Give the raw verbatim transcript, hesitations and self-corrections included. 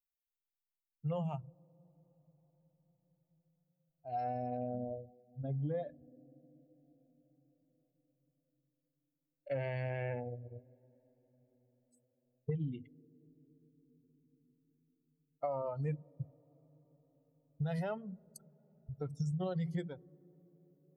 نهى. آه نجلاء. آه نيلي. اه نيل. نغم. انت بتزنقني كده.